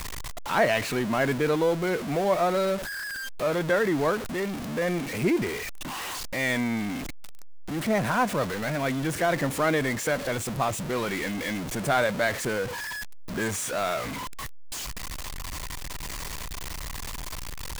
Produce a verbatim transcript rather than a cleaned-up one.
I actually might have did a little bit more of the, of the dirty work than, than he did. And you can't hide from it, man. Like, you just got to confront it and accept that it's a possibility. And, and to tie that back to this, um,